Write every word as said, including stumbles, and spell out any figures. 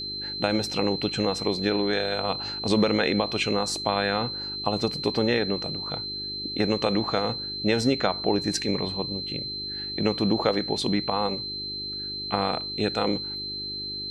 Dajme stranou to, čo nás rozdeľuje a, a zoberme iba to, čo nás spája, ale toto, toto nie je jednota ducha. Jednota ducha nevzniká politickým rozhodnutím. Jednotu ducha vypôsobí Pán. A je tam